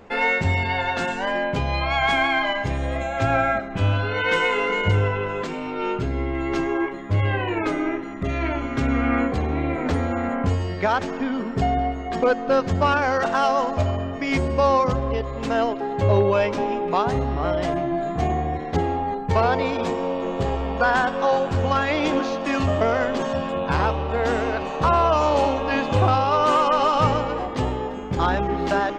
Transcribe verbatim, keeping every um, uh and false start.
Got to put the fire out before it melts away my mind. Funny, that old flame still burns after all this time. I'm sad